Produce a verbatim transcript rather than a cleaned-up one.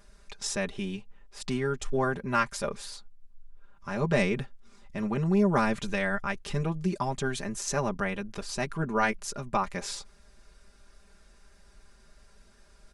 said he, "steer toward Naxos." I obeyed, and when we arrived there I kindled the altars and celebrated the sacred rites of Bacchus.